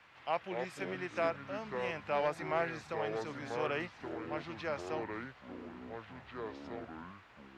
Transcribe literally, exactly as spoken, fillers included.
A Polícia Militar Ambiental, as imagens estão aí no seu visor aí, uma judiação. Uma judiação.